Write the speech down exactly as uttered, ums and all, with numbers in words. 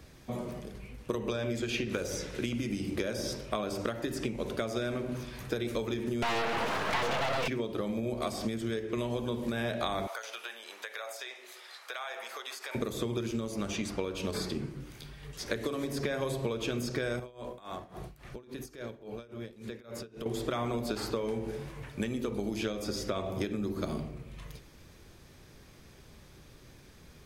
Problémy řešit bez líbivých gest, ale s praktickým odkazem, který ovlivňuje život Romů a směřuje k plnohodnotné a každodenní integraci, která je východiskem pro soudržnost naší společnosti. Z ekonomického, společenského a politického pohledu je integrace tou správnou cestou, není to bohužel cesta jednoduchá.